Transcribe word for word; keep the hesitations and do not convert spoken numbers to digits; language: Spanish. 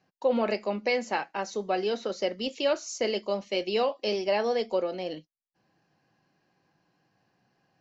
Como recompensa a sus valiosos servicios se le concedió el grado de coronel.